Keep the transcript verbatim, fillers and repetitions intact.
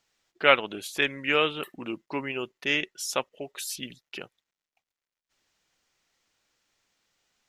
Cadre de symbiose ou de communauté saproxylique.